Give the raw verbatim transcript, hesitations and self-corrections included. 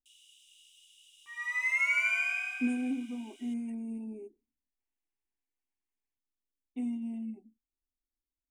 なるほど。ええ。ええ。